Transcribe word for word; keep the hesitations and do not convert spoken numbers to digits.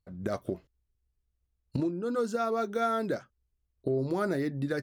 addako. Mu nnono z'Abaganda, omwana yeddira